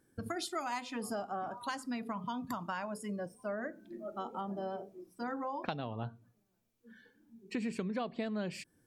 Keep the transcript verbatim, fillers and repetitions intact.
The first row actually is a, a classmate from Hong Kong, but I was in the third, uh, on the third row. 看到我了。这是什么照片呢？